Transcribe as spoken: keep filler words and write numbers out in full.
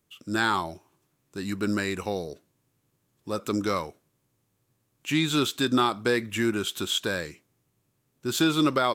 now that you've been made whole. Let them go. Jesus did not beg Judas to stay. This isn't about